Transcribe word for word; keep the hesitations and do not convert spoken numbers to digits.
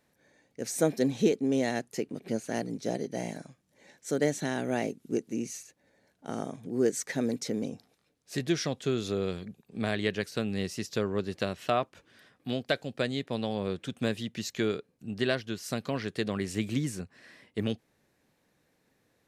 If something hit me, I take my pencil out and jot it down. So that's how I write with these uh, words coming to me. Ces deux chanteuses, euh, Mahalia Jackson et Sister Rosetta Tharpe, m'ont accompagné pendant euh, toute ma vie, puisque dès l'âge de cinq ans, j'étais dans les églises et mon